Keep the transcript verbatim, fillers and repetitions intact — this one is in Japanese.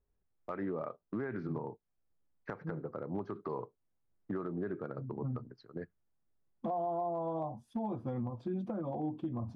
あるいはウェールズのキャピタルだからもうちょっといろいろ見れるかなと思ったんですよね。ああ、そうですね。街自体は大きい街